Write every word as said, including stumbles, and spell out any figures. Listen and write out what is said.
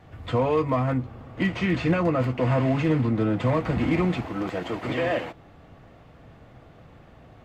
저 뭐 한 일주일 지나고 나서 또 하러 오시는 분들은 정확하게 일용직 근로자죠. 근데